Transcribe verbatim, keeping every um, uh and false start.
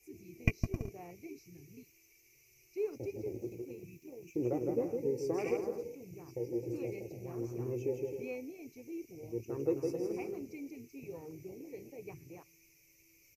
自己对事物的认识能力。只有真正体会宇宙宇宙的重要，个人之渺小，脸面之微薄，才能真正具有容人的雅量。